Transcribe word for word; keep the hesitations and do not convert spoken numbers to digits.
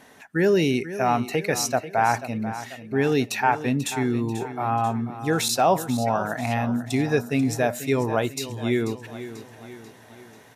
really um, take a step back and really tap into um, yourself more and do the things that feel right to you.